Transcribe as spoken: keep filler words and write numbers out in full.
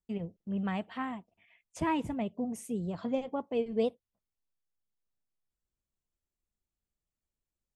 หรือมีไม้พาดใช่สมัยกรุงศรีอะเขาเรียกว่าไปเวท